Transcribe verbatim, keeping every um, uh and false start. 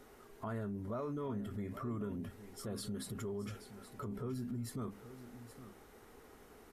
"I am well known to be prudent," says Mister George, composedly smoke.